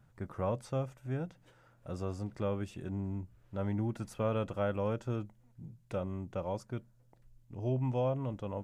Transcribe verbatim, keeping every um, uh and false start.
gecrowdsurft wird. Also da sind, glaube ich, in einer Minute zwei oder drei Leute dann da rausgehoben worden und dann